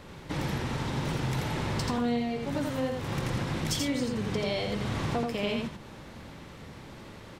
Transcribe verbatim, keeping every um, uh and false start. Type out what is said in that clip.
Tonic, what was the Tears of the Dead? Okay.